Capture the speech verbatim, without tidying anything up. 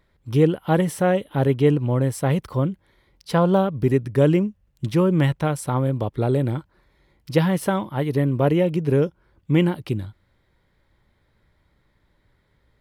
ᱜᱮᱞᱟᱨᱮᱥᱟᱭ ᱟᱨᱮᱜᱮᱞ ᱢᱚᱲᱮ ᱥᱟᱹᱦᱤᱛ ᱠᱷᱚᱱ ᱪᱟᱣᱞᱟ ᱵᱤᱨᱤᱫ ᱜᱟᱹᱞᱤᱢ ᱡᱚᱭ ᱢᱮᱦᱛᱟ ᱥᱟᱣ ᱮ ᱵᱟᱯᱞᱟ ᱞᱮᱱᱟ, ᱡᱟᱦᱟᱸᱭ ᱥᱟᱣ ᱟᱡᱨᱮᱱ ᱵᱟᱨᱭᱟ ᱜᱤᱫᱽᱨᱟᱹ ᱢᱮᱱᱟᱜ ᱠᱤᱱᱟ ᱾